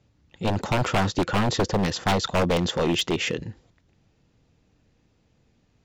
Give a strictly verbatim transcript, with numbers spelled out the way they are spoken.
In contrast, the current system has five square bands for each station.